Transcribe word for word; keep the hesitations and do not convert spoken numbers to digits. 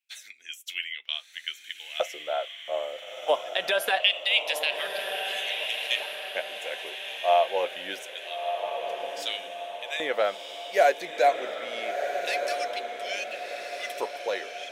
is tweeting about because people ask him that. Uh, well, and does that, and Nate, does that hurt? Yeah, exactly. Uh, well, if you use it. Uh, so, in any event, yeah, I think that would be, I think that would be good for players.